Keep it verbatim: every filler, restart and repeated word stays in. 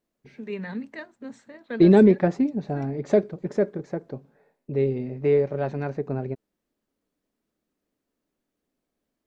Dinámicas, no sé, relación. Dinámica, sí, o Sí. sea, exacto, exacto, exacto, de, de relacionarse con alguien.